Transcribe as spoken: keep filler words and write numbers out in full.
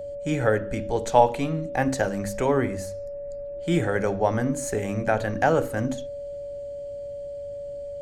He heard people talking and telling stories. He heard a woman saying that an elephant